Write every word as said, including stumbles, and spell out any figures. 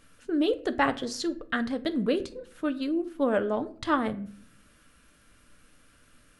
I've made the badger soup and have been waiting for you for a long time."